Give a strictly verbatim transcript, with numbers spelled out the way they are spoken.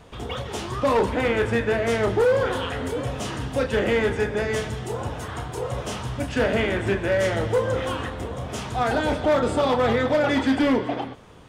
Both hands in the air. Woo. Put your hands in the air. Put your hands in the air. Woo. All right, last part of the song right here. What I need you to do.